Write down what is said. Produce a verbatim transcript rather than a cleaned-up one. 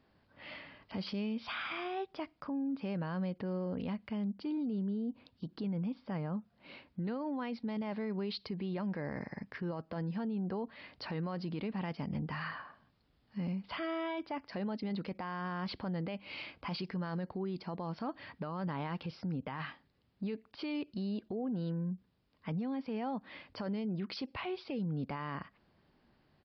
사실 살짝쿵 제 마음에도 약간 찔림이 있기는 했어요. No wise man ever wished to be younger. 그 어떤 현인도 젊어지기를 바라지 않는다. 네, 살짝 젊어지면 좋겠다 싶었는데 다시 그 마음을 고이 접어서 넣어놔야겠습니다. 육칠이오 님, 안녕하세요. 저는 육십팔 세입니다.